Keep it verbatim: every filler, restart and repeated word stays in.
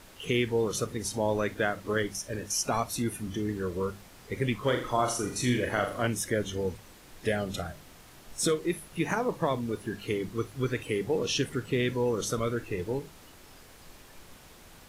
cable or something small like that breaks and it stops you from doing your work, it can be quite costly too to have unscheduled downtime. So if you have a problem with your cable, with, with a cable, a shifter cable or some other cable,